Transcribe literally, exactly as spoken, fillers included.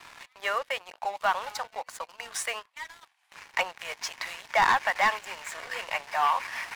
nhớ về những cố gắng trong cuộc sống mưu sinh. Anh Việt, chị Thúy đã và đang gìn giữ hình ảnh đó